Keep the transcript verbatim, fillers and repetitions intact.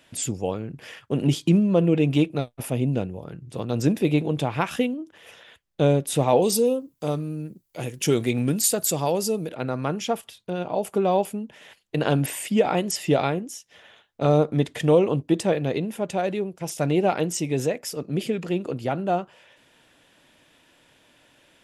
zu wollen und nicht immer nur den Gegner verhindern wollen. So, und dann sind wir gegen Unterhaching äh, zu Hause, ähm, äh, Entschuldigung, gegen Münster zu Hause mit einer Mannschaft äh, aufgelaufen, in einem vier eins vier eins, äh, mit Knoll und Bitter in der Innenverteidigung, Castaneda einzige Sechs und Michelbrink und Janda